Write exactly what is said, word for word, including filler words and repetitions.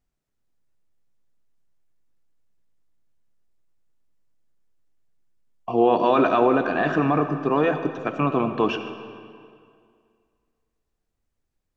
هو اقول اقول لك، انا اخر مره كنت رايح كنت في ألفين وتمنتاشر.